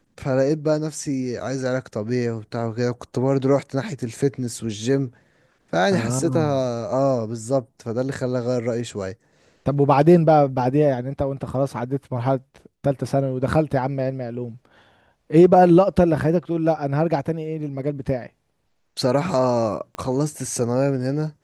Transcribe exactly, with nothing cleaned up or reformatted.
فلقيت بقى نفسي عايز علاج طبيعي وبتاع وكده. كنت برضه روحت ناحية الفتنس والجيم، فيعني حسيتها. اه. اه بالظبط، فده اللي خلاني اغير رأيي شوية. طب وبعدين بقى بعديها، يعني انت وانت خلاص عديت مرحلة تالتة ثانوي ودخلت يا عم علم علوم، ايه بقى اللقطة اللي خلتك تقول لا انا هرجع تاني ايه للمجال بتاعي؟ بصراحة خلصت الثانوية من هنا،